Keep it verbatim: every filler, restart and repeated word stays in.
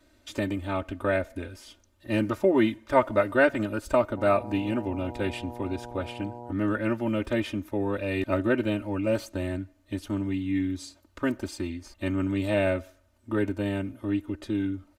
understanding how to graph this. And before we talk about graphing it, let's talk about the interval notation for this question. Remember, interval notation for a, a greater than or less than is when we use parentheses. And when we have greater than or equal to